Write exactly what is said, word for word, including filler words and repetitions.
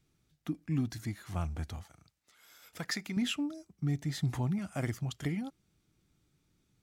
του Λούντβιγκ βαν Μπετόβεν. Θα ξεκινήσουμε με τη συμφωνία αριθμός τρία